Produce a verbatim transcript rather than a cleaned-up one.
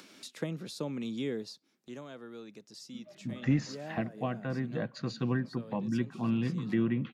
He's trained for so many years. You don't ever really get to see the training This yeah, yeah. headquarter So is no. accessible to So it, it's public only interesting to see as well. during